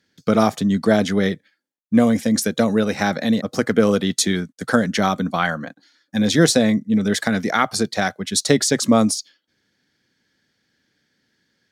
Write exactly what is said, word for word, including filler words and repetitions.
but often you graduate knowing things that don't really have any applicability to the current job environment. And as you're saying, you know, there's kind of the opposite tack, which is take six months,